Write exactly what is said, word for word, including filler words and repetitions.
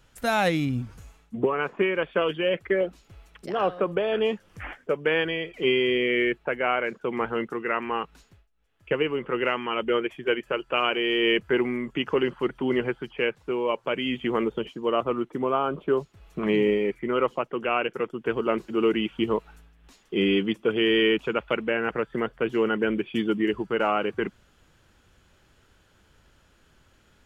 Stai? Buonasera, ciao Jack. Ciao. No, sto bene, sto bene e sta gara insomma che ho in programma, che avevo in programma, l'abbiamo decisa di saltare per un piccolo infortunio che è successo a Parigi quando sono scivolato all'ultimo lancio e finora ho fatto gare però tutte con l'antidolorifico e visto che c'è da far bene la prossima stagione abbiamo deciso di recuperare per